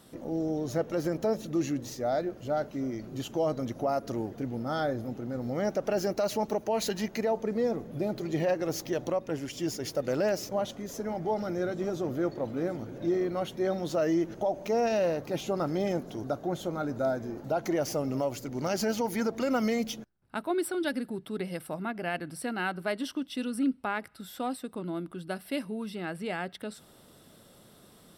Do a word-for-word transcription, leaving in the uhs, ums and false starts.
Os representantes do Judiciário, já que discordam de quatro tribunais no primeiro momento, apresentassem uma proposta de criar o primeiro, dentro de regras que a própria Justiça estabelece. Eu acho que isso seria uma boa maneira de resolver o problema e nós termos aí qualquer questionamento da constitucionalidade da criação de novos tribunais resolvida plenamente. A Comissão de Agricultura e Reforma Agrária do Senado vai discutir os impactos socioeconômicos da ferrugem asiática